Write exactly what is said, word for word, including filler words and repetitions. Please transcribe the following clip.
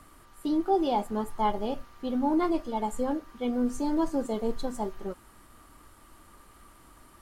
Cinco días más tarde, firmó una declaración renunciando a sus derechos al trono.